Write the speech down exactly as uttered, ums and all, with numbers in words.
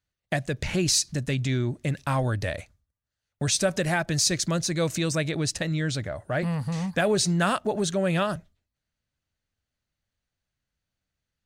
at the pace that they do in our day. Where stuff that happened six months ago feels like it was ten years ago, right? Mm-hmm. That was not what was going on.